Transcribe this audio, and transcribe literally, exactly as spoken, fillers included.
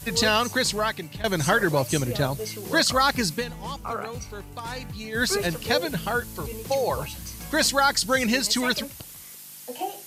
to town. Chris Rock and Kevin Hart are both coming to town. Chris Rock has been off the road for five years and Kevin Hart for four. Chris Rock's bringing his tour through. Okay.